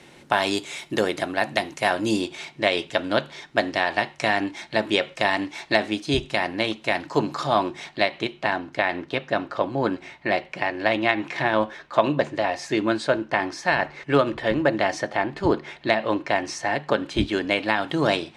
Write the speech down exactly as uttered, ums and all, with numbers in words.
ไปโดยดำรัสดังกล่าวนี้ได้กำหนดบรรดาหลักการระเบียบการและวิธีการในการคุ้มครองและติดตามการเก็บกำข้อมูลและการรายงานข่าวของบรรดาสื่อมวลชนต่างชาติรวมถึงบรรดาสถานทูตและองค์การสากลที่อยู่ในลาวด้วย